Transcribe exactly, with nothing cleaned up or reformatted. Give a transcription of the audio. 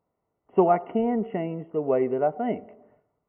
So I can change the way that I think.